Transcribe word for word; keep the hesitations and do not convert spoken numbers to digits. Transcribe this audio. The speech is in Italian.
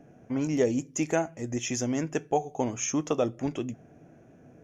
La famiglia ittica è decisamente poco conosciuta dal punto di vista storico.